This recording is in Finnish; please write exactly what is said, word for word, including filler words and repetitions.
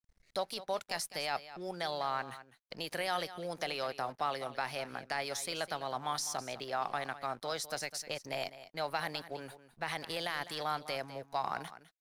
Toki podcasteja kuunnellaan, niitä reaalikuuntelijoita on paljon vähemmän. Tämä ei ole sillä tavalla massamediaa ainakaan toistaiseksi, että ne, ne on vähän, niin kuin, vähän elää tilanteen mukaan.